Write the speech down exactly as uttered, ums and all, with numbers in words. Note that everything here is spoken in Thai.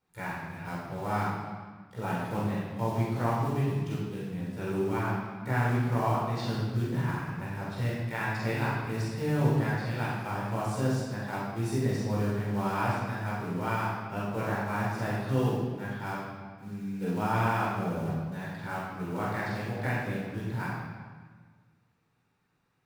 กันนะครับเพราะว่าหลายคนเนี่ยพอวิเคราะห์ไปถึงจุดหนึ่งเนี่ยจะรู้ว่าการวิเคราะห์ในเชิงพื้นฐานนะครับเช่นการใช้หลัก Prestel การใช้หลัก Five Forces นะครับ Business Model Canvas นะครับหรือว่า Product Life Cycle นะครับหรือว่าโหมดนะครับหรือว่าการใช้โครงการเรียนพื้นฐาน